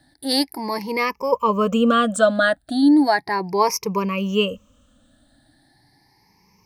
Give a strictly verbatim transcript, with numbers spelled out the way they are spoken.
एक महिनाको अवधिमा जम्मा तिनवटा बस्ट बनाइए।